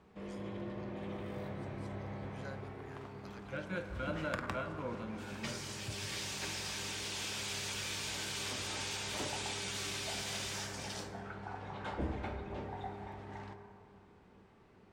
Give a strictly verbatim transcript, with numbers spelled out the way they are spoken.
Evet evet ben de ben de oradan gidiyorum.